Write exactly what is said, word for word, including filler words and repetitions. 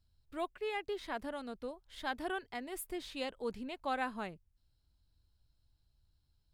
প্রক্রিয়াটি সাধারণত সাধারণ অ্যানেস্থেশিয়ার অধীনে করা হয়।